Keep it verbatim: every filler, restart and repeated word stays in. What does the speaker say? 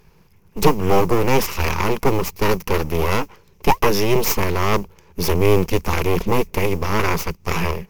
جب لوگوں نے اس خیال کو مسترد کر دیا کہ عظیم سیلاب زمین کی تاریخ میں کئی بار آ سکتا ہے